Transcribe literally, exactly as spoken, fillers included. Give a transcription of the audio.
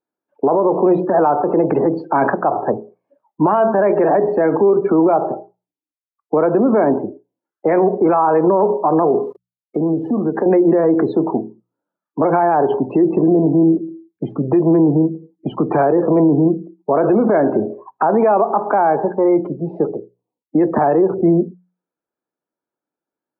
labada kun iyo saddex iyo labaatan garxijis aan ka qabtay maanta garxijis aan ku hor joogaatay waradama fahanti in ilaalino annagu in masuulka kana ilaahay ka soko marka ay isku teetirmanihiin isku dadmanihiin isku taariikh manihiin waradama fahanti adiga afkaaga ka qeeyay kidisaqi iyo taariikhdii